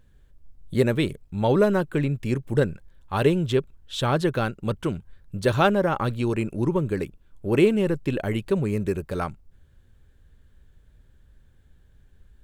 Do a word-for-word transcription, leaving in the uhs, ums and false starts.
எனவே, மௌலானாக்களின் தீர்ப்புடன் அரேங்ஜெப், ஷாஜகான் மற்றும் ஜஹானரா ஆகியோரின் உருவங்களை ஒரே நேரத்தில் அழிக்க முயன்றிருக்கலாம்.